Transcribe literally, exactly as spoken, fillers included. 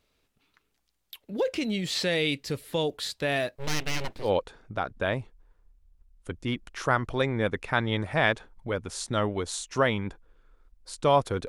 What can you say to folks that might be on a port that day? For deep trampling near the canyon head, where the snow was strained, started